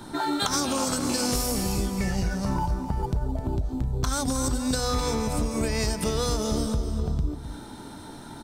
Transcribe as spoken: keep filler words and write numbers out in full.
I wanna know you now. I wanna know forever.